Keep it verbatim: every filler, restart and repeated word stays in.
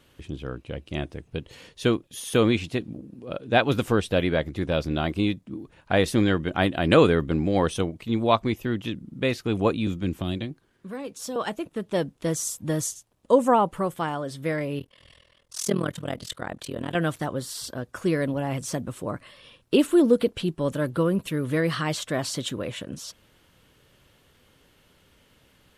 Are gigantic, but so so. Amishi, uh, that was the first study back in two thousand nine. Can you? I assume there have been. I, I know there have been more. So can you walk me through just basically what you've been finding? Right. So I think that the this this overall profile is very similar to what I described to you, and I don't know if that was uh, clear in what I had said before. If we look at people that are going through very high stress situations.